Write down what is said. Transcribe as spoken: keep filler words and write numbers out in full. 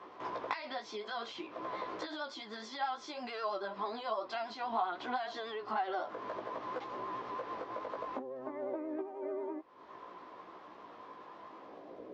爱的协奏曲，这首曲子是要献给我的朋友张秀华，祝他生日快乐。